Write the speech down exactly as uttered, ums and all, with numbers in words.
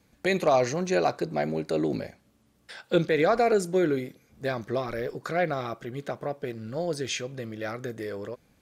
pentru a ajunge la cât mai multă lume. În perioada războiului de amploare, Ucraina a primit aproape nouăzeci și opt de miliarde de euro